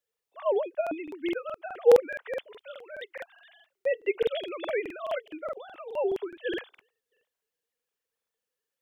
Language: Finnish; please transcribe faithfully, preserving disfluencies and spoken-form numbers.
Halutaan niin vielä tämän onneen keskustelun, eikä ettikö meillä mainita arkilla vähän loukuiselle.